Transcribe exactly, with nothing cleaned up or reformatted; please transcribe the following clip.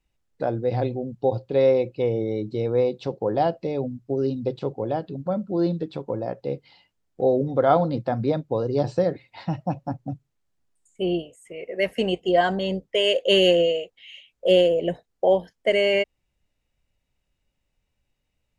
Tal vez algún postre que lleve chocolate, un pudín de chocolate, un buen pudín de chocolate o un brownie también podría ser. Sí, sí, definitivamente eh, eh, los postres